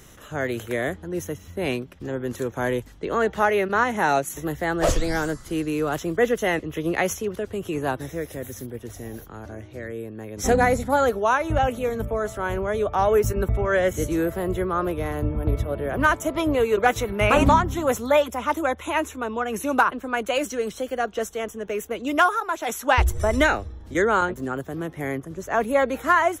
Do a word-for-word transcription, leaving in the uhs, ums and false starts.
party here. At least I think. Never been to a party. The only party in my house is my family sitting around the T V watching Bridgerton and drinking iced tea with their pinkies up. My favorite characters in Bridgerton are Harry and Meghan. So guys, you're probably like, why are you out here in the forest, Ryan? Why are you always in the forest? Did you offend your mom again when you told her, I'm not tipping you, you wretched maid? My laundry was late. I had to wear pants for my morning Zumba and for my days doing Shake It Up, Just Dance in the basement. You know how much I sweat. But no, you're wrong. Do not offend my parents. I'm just out here because